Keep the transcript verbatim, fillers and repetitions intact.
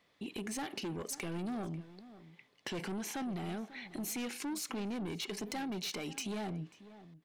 exactly what's going on. Click on the thumbnail and see a full screen image of the damaged A T M.